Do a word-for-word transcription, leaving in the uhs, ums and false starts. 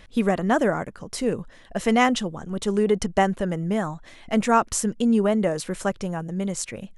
He read another article, too, a financial one which alluded to Bentham and Mill, and dropped some innuendos reflecting on the ministry.